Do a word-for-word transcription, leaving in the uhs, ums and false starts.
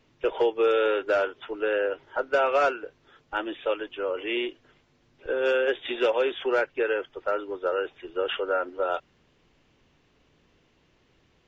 که خب در طول حداقل همین سال جاری استیضاح‌های صورت گرفت و از وزرا استیضاح شدند و